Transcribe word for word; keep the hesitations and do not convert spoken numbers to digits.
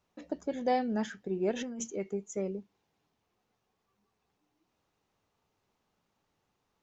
Подтверждаем нашу приверженность этой цели.